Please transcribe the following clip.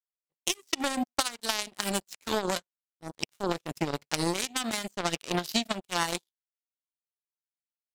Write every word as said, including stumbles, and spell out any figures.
Instagram-timeline aan het scrollen. Want ik volg natuurlijk alleen maar mensen waar ik energie van krijg.